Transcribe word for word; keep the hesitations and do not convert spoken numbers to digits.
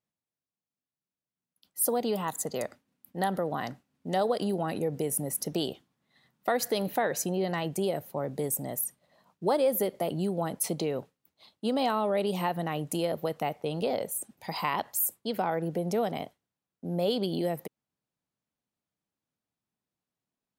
So what do you have to do? Number one, know what you want your business to be. First thing first, you need an idea for a business. What is it that you want to do? You may already have an idea of what that thing is. Perhaps you've already been doing it. Maybe you have been